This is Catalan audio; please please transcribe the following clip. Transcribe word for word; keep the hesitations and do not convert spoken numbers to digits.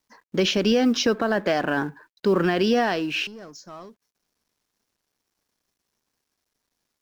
deixaria en xopa la terra, tornaria a eixir el sol